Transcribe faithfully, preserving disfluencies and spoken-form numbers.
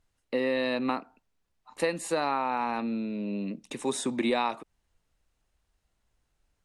Eh, ma senza mm, che fosse ubriaco.